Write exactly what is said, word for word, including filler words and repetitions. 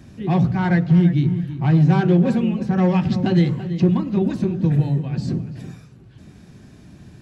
او ښکارا کیږي عايزانو وسم سره واخشته دي چې موږ وسم توبه وباسو